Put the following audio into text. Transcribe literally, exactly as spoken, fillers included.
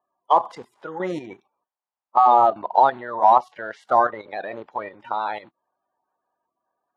up to three um, on your roster starting at any point in time.